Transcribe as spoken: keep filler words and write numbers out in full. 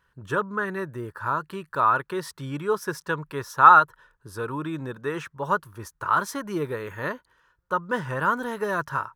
जब मैंने देखा कि कार के स्टीरियो सिस्टम के साथ ज़रूरी निर्देश बहुत विस्तार से दिए गए हैं तब मैं हैरान रह गया था।